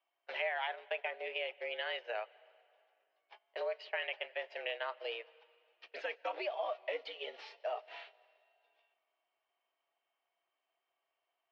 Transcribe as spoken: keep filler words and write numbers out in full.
Hair, I don't think I knew he had green eyes, though. And Wick's trying to convince him to not leave. It's like, they'll be all edgy and stuff.